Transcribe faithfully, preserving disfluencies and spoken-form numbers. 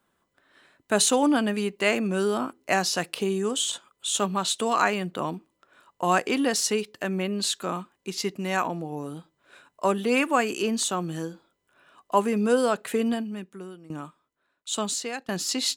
Personerne, vi i dag møder, er Zacchaeus, som har stor ejendom og er ille set af mennesker i sit nærområde og lever i ensomhed. Og vi møder kvinden med blødninger, som ser den sidste